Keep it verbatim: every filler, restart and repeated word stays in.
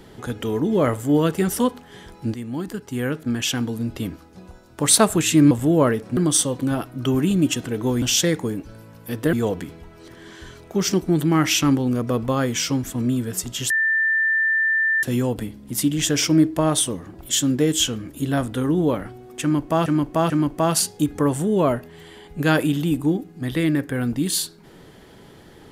Ke doruar vuajtjen, thot, ndihmoj të tjerët me shembullin tim. Por sa fuqi më vuarit në më sot nga durimi që tregoi në shekuj e der Jobi. Kush nuk mund të marrë shembull nga babai shumë fëmijëve siç ishte Jobi, i cili ishte shumë i pasur, i shëndetshëm, i lavdëruar, që më pas, që më pas, që më pas i provuar nga i ligu me lejen e Perëndis.